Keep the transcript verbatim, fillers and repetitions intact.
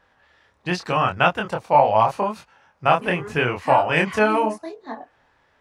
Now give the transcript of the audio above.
Just gone. Nothing to fall off of. Nothing yeah. to fall How, into. How do you explain that?